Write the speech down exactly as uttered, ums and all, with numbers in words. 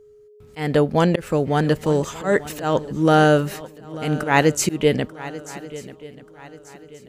and a wonderful, wonderful, heartfelt love and gratitude and gratitude.